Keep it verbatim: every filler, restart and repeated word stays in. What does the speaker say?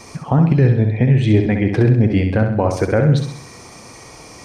Hangilerinin henüz yerine getirilmediğinden bahseder misin?